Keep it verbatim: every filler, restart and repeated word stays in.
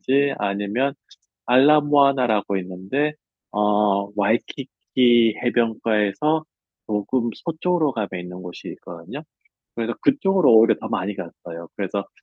아니면 알라모아나라고 있는데 어 와이키키 해변가에서 조금 서쪽으로 가면 있는 곳이 있거든요. 그래서 그쪽으로 오히려 더 많이 갔어요. 그래서